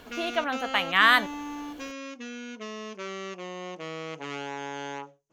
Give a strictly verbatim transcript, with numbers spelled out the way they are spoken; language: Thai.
ที่กำลังจะแต่งงาน